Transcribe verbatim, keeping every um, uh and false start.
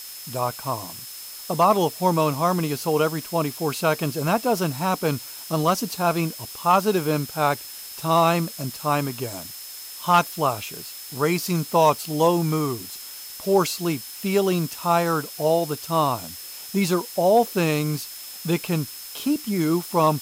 dot com. A bottle of Hormone Harmony is sold every twenty-four seconds, and that doesn't happen unless it's having a positive impact time and time again. Hot flashes, racing thoughts, low moods, poor sleep, feeling tired all the time. These are all things that can keep you from